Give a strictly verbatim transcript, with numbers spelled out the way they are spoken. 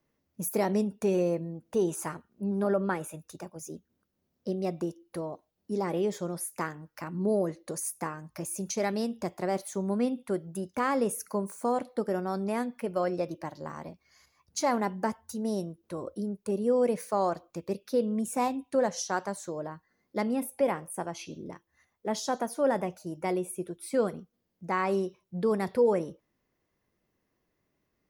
estremamente tesa, non l'ho mai sentita così, e mi ha detto: Ilaria, io sono stanca, molto stanca, e sinceramente attraverso un momento di tale sconforto che non ho neanche voglia di parlare. C'è un abbattimento interiore forte perché mi sento lasciata sola, la mia speranza vacilla. Lasciata sola da chi? Dalle istituzioni, dai donatori.